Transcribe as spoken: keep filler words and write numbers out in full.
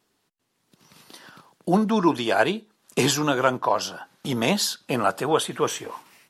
Un duro diari és una gran cosa, i més en la teua situació.